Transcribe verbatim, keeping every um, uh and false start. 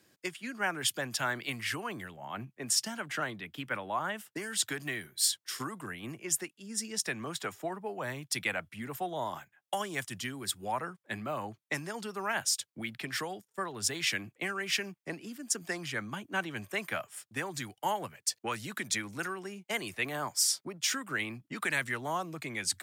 If you'd rather spend time enjoying your lawn instead of trying to keep it alive, there's good news. TruGreen is the easiest and most affordable way to get a beautiful lawn. All you have to do is water and mow, and they'll do the rest. Weed control, fertilization, aeration, and even some things you might not even think of. They'll do all of it, while you can do literally anything else. With TruGreen, you can have your lawn looking as